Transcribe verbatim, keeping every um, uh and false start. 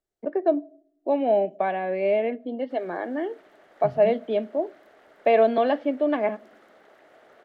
Creo que son como para ver el fin de semana, pasar Ujú. el tiempo, pero no la siento una gran